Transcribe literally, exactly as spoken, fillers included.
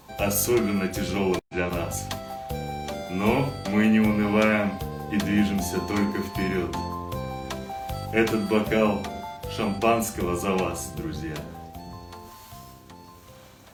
особенно тяжелым для нас. Но мы не унываем и движемся только вперед. Этот бокал шампанского за вас, друзья.